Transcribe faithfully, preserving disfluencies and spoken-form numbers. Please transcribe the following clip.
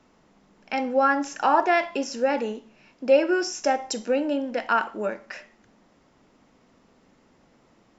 And once all that is ready, they will start to bring in the artwork.